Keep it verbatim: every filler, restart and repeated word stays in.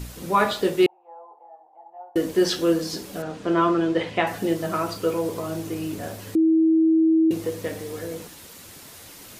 watch the video and, and know that this was a phenomenon that happened in the hospital on the uh, fifteenth of February.